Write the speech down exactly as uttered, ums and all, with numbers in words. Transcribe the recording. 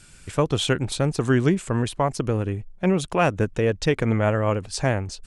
He felt a certain sense of relief from responsibility, and was glad that they had taken the matter out of his hands.